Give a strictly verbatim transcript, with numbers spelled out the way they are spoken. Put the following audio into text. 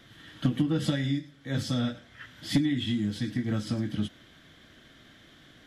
Então toda essa, essa sinergia, essa integração entre os